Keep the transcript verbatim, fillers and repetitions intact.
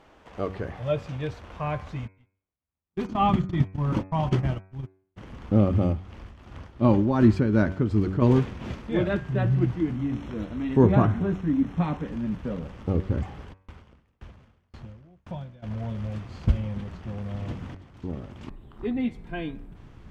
Okay. Unless you just epoxy. This obviously is where it probably had a blue. Uh-huh. Oh, why do you say that? Because of the color? Yeah, well, that's, that's what you would use. Uh, I mean, if For you got a blister, you'd pop it and then fill it. Okay. So we'll find out more than what it's saying what's going on. All right. It needs paint.